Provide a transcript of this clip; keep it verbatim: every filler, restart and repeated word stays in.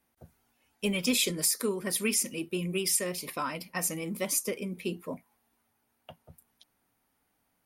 In addition, the school has recently been recertified as an Investor in People.